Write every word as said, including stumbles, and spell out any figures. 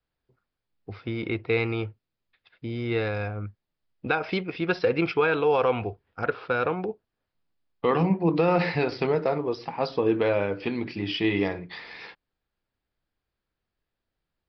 وفي ايه تاني؟ في آه، لا، في في بس قديم شويه، اللي هو رامبو. عارف آه، رامبو؟ رامبو ده سمعت عنه بس حاسه هيبقى فيلم كليشيه يعني.